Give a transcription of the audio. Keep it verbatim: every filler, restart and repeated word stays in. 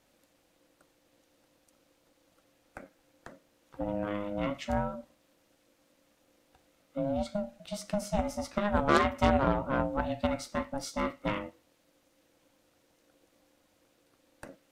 Intro. And just, just consider this is kind of a live demo of what you can expect with StackPad.